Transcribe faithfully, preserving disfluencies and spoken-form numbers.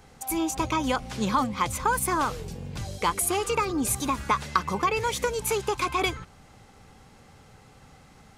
出演した回を日本初放送。学生時代に好きだった憧れの人について語る。